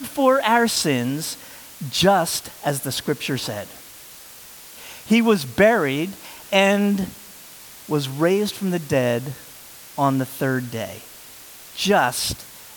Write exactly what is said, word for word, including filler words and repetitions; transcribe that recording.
for our sins, just as the scripture said. He was buried and was raised from the dead on the third day, just